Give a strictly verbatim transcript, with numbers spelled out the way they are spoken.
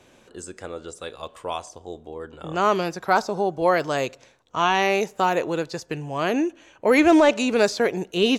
Is it kind of just like across the whole board now? Nah, man, it's across the whole board. Like, I thought it would have just been one, or even like even a certain age